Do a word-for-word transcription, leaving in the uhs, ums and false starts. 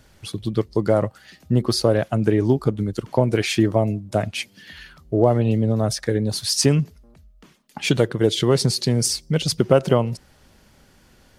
Tudor Plugaru, Nicu Soare, Andrei Luca, Dumitru Condrea și Ivan Danci. Oamenii minunați care ne susțin. Și dacă vreți și voi să ne susțineți, mergeți pe Patreon,